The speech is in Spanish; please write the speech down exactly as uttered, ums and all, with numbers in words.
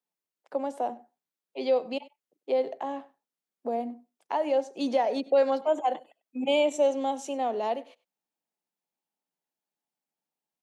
¿Cómo está?". Y yo: "Bien". Y él: "Ah, bueno, adiós". Y ya, y podemos pasar meses más sin hablar.